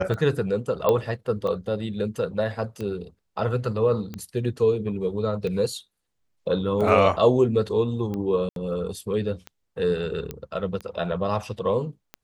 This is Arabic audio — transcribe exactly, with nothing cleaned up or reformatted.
فكره ان انت الاول حته انت قلتها دي، اللي انت تلاقي حد، عارف انت اللي هو الستيريوتايب اللي موجود عند الناس، اللي هو اه. اول ما تقول له آه، اسمه ايه ده، آه، انا بت... انا بلعب شطرنج،